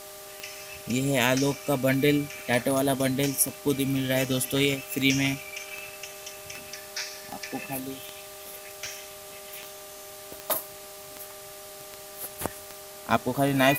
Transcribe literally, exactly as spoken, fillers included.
ये है आलोक का बंडल, टाटो वाला बंडल, सबको भी मिल रहा है दोस्तों ये फ्री में आपको। खाली आपको खाली नाइफ